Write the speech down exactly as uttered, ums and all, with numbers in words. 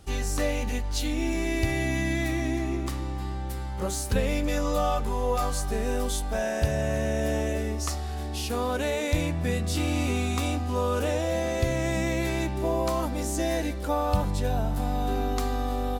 e sei de ti. Prostrei-me logo aos teus pés, chorei, pedi, implorei por misericórdia.